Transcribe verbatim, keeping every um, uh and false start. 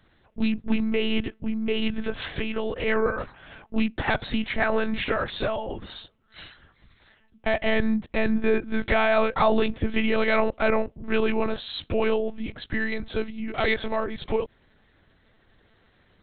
We we made we made the fatal error. We Pepsi challenged ourselves. And and the the guy I'll, I'll link the video. Like I don't I don't really want to spoil the experience of you. I guess I've already spoiled.